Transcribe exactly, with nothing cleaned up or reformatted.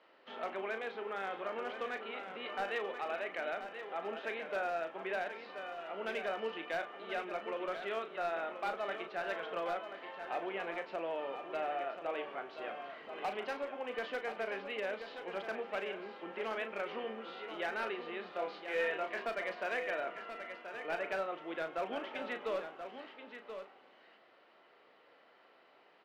El que volem és, una, durant una estona aquí, dir adeu a la dècada amb un seguit de convidats, amb una mica de música i amb la col·laboració de part de la quitxalla que es troba avui en aquest saló de, de la infància. Els mitjans de comunicació aquests darrers dies us estem oferint contínuament resums i anàlisis dels que, del que ha estat aquesta dècada, la dècada dels vuitanta. Alguns fins i tot, alguns fins i tot